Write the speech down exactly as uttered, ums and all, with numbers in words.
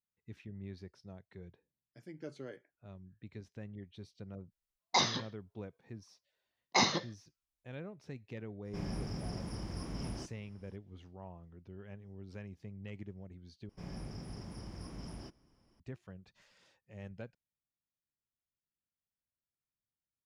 if your music's not good. I think that's right. Um, because then you're just another another blip. His his, and I don't say get away without saying that it was wrong or there any was anything negative in what he was doing. Different, and that